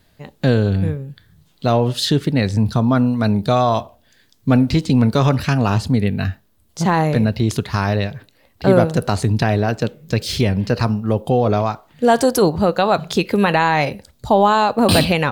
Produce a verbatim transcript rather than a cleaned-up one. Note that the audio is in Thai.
เออเราชื่อ Fitness in Common มันก็มันที่จริงมันก็ค่อนข้าง last minute นะใช่เป็นนาทีสุดท้ายเลยอะที่แบบจะตัดสินใจแล้วจะจะเขียนจะทำโลโก้แล้วอะแล้วจู่ๆเพอก็แบบคิดขึ้นมาได้เพราะว่าเพอกับเทนอะ